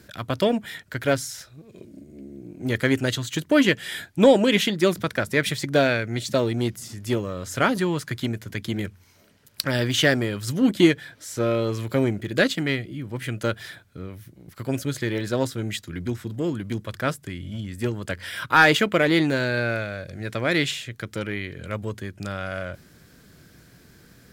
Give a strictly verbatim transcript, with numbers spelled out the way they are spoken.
А потом как раз... Нет, ковид начался чуть позже, но мы решили делать подкаст. Я вообще всегда мечтал иметь дело с радио, с какими-то такими э, вещами в звуке, с э, звуковыми передачами, и, в общем-то, э, в каком-то смысле реализовал свою мечту. Любил футбол, любил подкасты и сделал вот так. А еще параллельно у меня товарищ, который работает на...